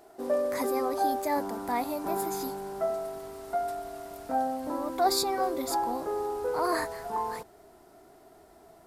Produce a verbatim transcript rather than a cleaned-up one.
風邪をひいちゃうと大変ですし。私のですか？あ、